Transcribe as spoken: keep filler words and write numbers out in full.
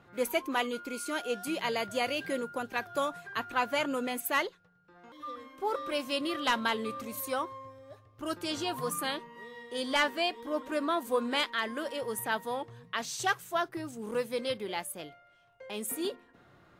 de cette malnutrition est due à la diarrhée que nous contractons à travers nos mains sales? Pour prévenir la malnutrition, protégez vos seins et lavez proprement vos mains à l'eau et au savon à chaque fois que vous revenez de la selle. Ainsi,